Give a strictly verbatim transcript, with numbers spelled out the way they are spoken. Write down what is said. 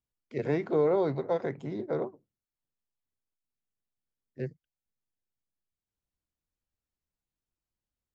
Qué rico, bro. Voy por Barranquilla, bro. Eh,